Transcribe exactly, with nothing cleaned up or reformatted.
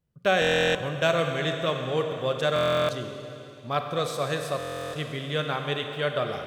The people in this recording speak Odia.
ଗୋଟାଏ ଭଣ୍ଡାର ମିଳିତ ମୋଟ ବଜାର ପୁଞ୍ଜି ମାତ୍ର ଶହେ ସତଷଠି ବିଲିୟନ ଆମେରିକୀୟ ଡଲାର।